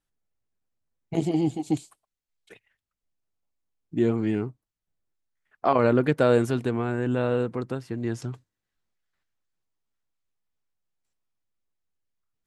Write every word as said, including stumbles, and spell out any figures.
Dios mío. Ahora lo que está denso el tema de la deportación y eso.